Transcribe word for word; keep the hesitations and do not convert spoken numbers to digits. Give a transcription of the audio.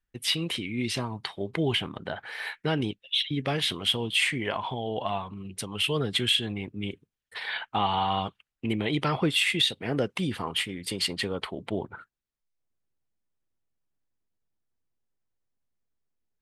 轻体育，像徒步什么的。那你是一般什么时候去？然后，嗯，怎么说呢？就是你你啊、你们一般会去什么样的地方去进行这个徒步呢？